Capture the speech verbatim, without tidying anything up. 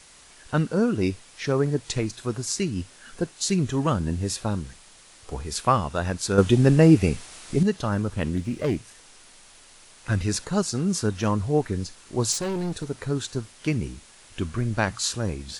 and early showing a taste for the sea that seemed to run in his family, for his father had served in the Navy in the time of Henry the Eighth, and his cousin, Sir John Hawkins, was sailing to the coast of Guinea to bring back slaves